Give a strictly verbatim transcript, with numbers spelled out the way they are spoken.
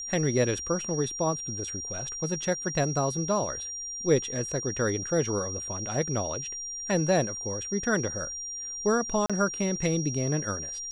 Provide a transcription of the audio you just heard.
Henrietta's personal response to this request was a check for ten thousand dollars, which, as secretary and treasurer of the fund, I acknowledged, and then, of course, returned to her, whereupon her campaign began in earnest.